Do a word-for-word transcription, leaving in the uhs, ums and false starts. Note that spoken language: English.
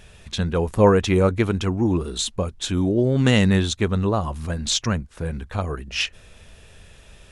and authority are given to rulers, but to all men is given love and strength and courage.